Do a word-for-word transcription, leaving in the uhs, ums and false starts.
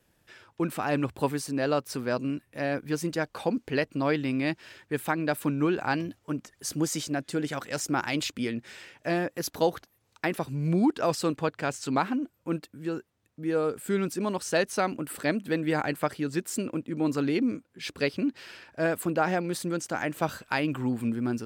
Und vor allem noch professioneller zu werden. Äh, wir sind ja komplett Neulinge. Wir fangen da von null an und es muss sich natürlich auch erstmal einspielen. Äh, es braucht einfach Mut, auch so einen Podcast zu machen. Und wir, wir fühlen uns immer noch seltsam und fremd, wenn wir einfach hier sitzen und über unser Leben sprechen. Äh, von daher müssen wir uns da einfach eingrooven, wie man so